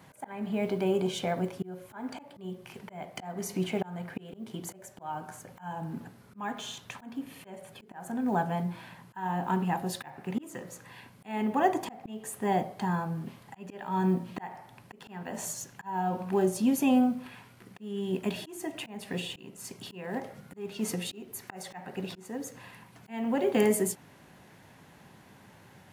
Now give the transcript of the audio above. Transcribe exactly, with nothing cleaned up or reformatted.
I'm here today to share with you a fun technique that uh, was featured on the Creating Keepsakes blogs um, March twenty-fifth, two thousand eleven uh, on behalf of Scrapbook Adhesives. And one of the techniques that um, I did on that the canvas uh, was using the adhesive transfer sheets here, the adhesive sheets by Scrapbook Adhesives. And what it is is